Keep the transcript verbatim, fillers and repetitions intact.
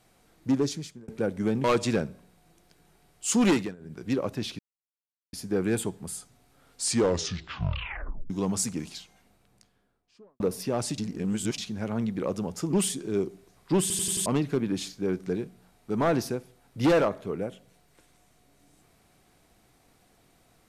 Birleşmiş Milletler Güvenlik acilen Suriye genelinde bir ateşkesi devreye sokması, siyasi uygulaması gerekir. Şu anda siyasi ilişkin ilişkin herhangi bir adım atıldı. Rus, e, Rus, Amerika Birleşik Devletleri ve maalesef diğer aktörler